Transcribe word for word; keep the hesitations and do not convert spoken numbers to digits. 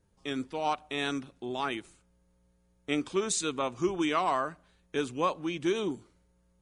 in thought and life. Inclusive of who we are is what we do.